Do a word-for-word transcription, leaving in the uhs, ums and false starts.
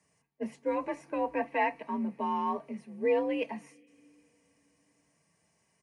The stroboscope effect on the ball is really a